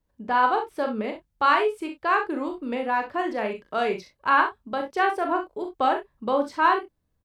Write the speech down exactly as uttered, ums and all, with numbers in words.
दावतसबमे पाइ सिक्काक रूपमे राखल जाइत अछि आ बच्चासभक ऊपर बौछार।